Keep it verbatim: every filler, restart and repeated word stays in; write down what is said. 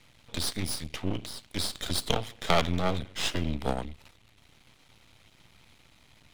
des Instituts ist Christoph Kardinal Schönborn.